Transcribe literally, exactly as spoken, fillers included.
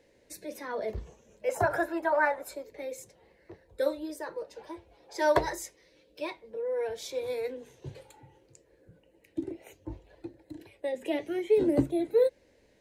Spit out in. It's not because we don't like the toothpaste. Don't use that much, okay? So let's get brushing. Let's get brushing, let's get brushing.